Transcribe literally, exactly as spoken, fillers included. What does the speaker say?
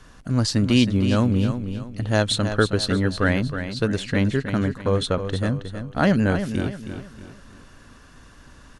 Unless indeed you know me, and have some purpose in your brain, said the stranger, coming close up to him. I am no thief.